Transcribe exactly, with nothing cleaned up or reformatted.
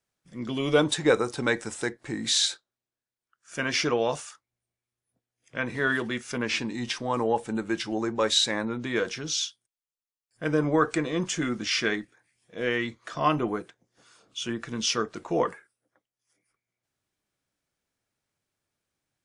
and glue them together to make the thick piece. Finish it off, and here you'll be finishing each one off individually by sanding the edges and then working into the shape a conduit so you can insert the cord.